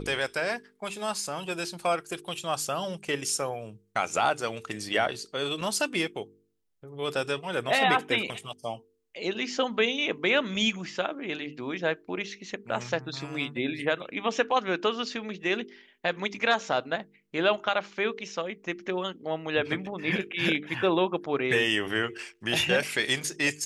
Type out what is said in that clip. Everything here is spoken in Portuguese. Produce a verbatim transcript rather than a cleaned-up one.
Teve até continuação, já desse me falaram que teve continuação, que eles são casados, é um que eles viajam. Eu não sabia, pô. Eu vou até dar uma olhada, não É, sabia que teve assim, continuação. eles são bem, bem amigos, sabe? Eles dois, aí por isso que sempre dá certo os filmes dele. Já não- E você pode ver, todos os filmes dele é muito engraçado, né? Ele é um cara feio que só e sempre tem uma, uma mulher bem bonita que fica louca por ele. Feio, viu? Bicho é feio. E, e